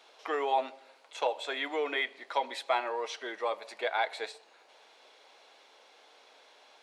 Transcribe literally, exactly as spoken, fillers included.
screw on top, so you will need your combi spanner or a screwdriver to get access